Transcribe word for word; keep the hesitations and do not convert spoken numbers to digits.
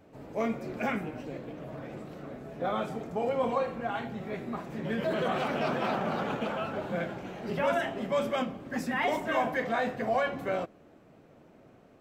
Und ja, was, worüber wollten wir eigentlich recht macht die Bild? ich, muss, ich muss mal ein bisschen gucken, ob wir gleich geräumt werden.